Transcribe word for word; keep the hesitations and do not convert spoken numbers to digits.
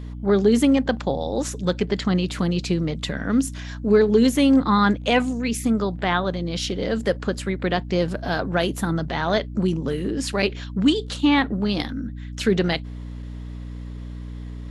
We're losing at the polls. Look at the twenty twenty-two midterms. We're losing on every single ballot initiative that puts reproductive uh, rights on the ballot. We lose, right? We can't win through domestic